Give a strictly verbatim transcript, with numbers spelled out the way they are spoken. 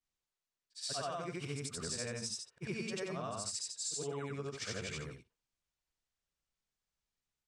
Cyber Games presents P J Masks Story of the Treasury.